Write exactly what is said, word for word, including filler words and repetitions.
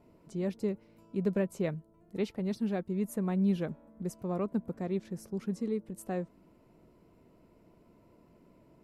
надежде и доброте. Речь, конечно же, о певице Маниже, бесповоротно покорившей слушателей, представив